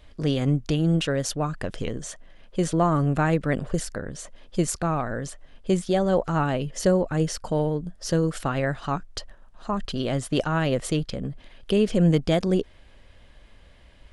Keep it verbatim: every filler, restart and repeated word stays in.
and dangerous walk of his, his long, vibrant whiskers, his scars, his yellow eye, so ice-cold, so fire-hot, haughty as the eye of Satan, gave him the deadly